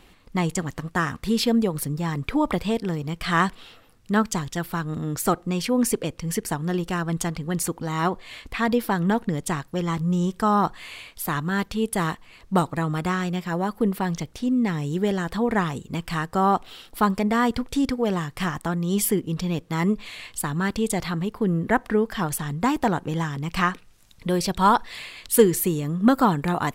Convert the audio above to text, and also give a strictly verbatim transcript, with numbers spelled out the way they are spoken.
ในจังหวัดต่างๆที่เชื่อมโยงสัญญาณทั่วประเทศเลยนะคะนอกจากจะฟังสดในช่วง สิบเอ็ดถึงสิบสอง นาฬิกาวันจันทร์ถึงวันศุกร์แล้วถ้าได้ฟังนอกเหนือจากเวลานี้ก็สามารถที่จะบอกเรามาได้นะคะว่าคุณฟังจากที่ไหนเวลาเท่าไหร่นะคะก็ฟังกันได้ทุกที่ทุกเวลาค่ะตอนนี้สื่ออินเทอร์เน็ตนั้นสามารถที่จะทำให้คุณรับรู้ข่าวสารได้ตลอดเวลานะคะโดยเฉพาะสื่อเสียงเมื่อก่อนเราอาจ